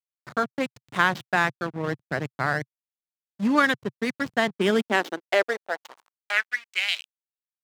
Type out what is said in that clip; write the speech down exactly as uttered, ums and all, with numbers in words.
perfect cashback rewards credit card. You earn up to three percent daily cash on every purchase, every day.